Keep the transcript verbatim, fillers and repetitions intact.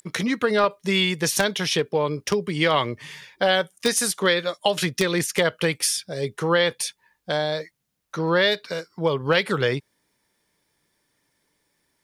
Can you bring up the, the censorship on Toby Young? Uh, this is great. Obviously, Daily Skeptics, uh, great, uh, great, uh, well, regularly.